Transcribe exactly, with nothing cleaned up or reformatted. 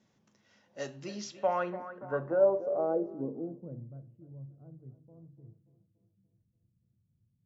At this point, the girl's eyes were open, but she was unresponsive.